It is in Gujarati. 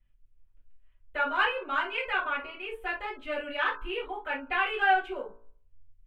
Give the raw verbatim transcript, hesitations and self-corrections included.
તમારી માન્યતા માટેની સતત જરૂરિયાતથી હું કંટાળી ગયો છું.